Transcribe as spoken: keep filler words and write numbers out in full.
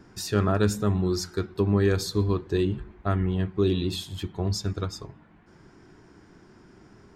adicionar esta música Tomoyasu Hotei à minha playlist de concentração